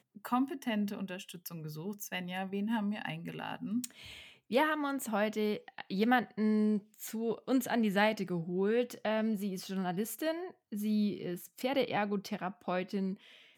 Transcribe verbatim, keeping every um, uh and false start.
kompetente Unterstützung gesucht. Svenja, wen haben wir eingeladen? Wir haben uns heute jemanden zu uns an die Seite geholt. Ähm, sie ist Journalistin, sie ist Pferdeergotherapeutin,